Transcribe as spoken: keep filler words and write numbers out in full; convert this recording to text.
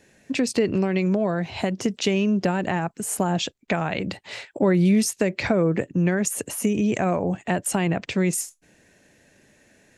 Interested in learning more, head to jane.app slash guide or use the code NURSECEO at sign up to receive